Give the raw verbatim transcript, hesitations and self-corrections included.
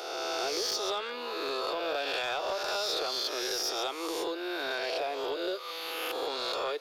Hallo zusammen, willkommen beim R R Podcast. Wir haben uns mal wieder zusammengefunden in einer kleinen Runde und heute